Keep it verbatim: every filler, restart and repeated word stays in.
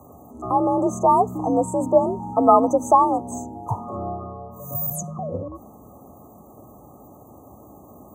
I'm Mandy Strife, and this has been A Moment of Silence.